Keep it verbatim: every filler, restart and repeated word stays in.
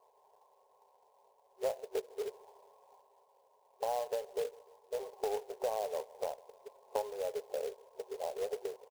Let the pictures, now then, then call the dialogue track from the editor, if you like, the editor.